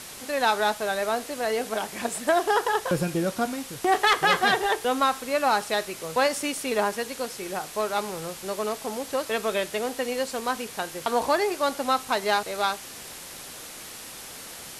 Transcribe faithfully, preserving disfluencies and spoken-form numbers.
Entre el abrazo, la levanto y me la llevo para casa. ¿sesenta y dos K me dices? Son más fríos los asiáticos. Pues sí, sí, los asiáticos sí. Los, por, vamos, no, no conozco muchos, pero porque tengo entendido son más distantes. A lo mejor es que cuanto más para allá te vas.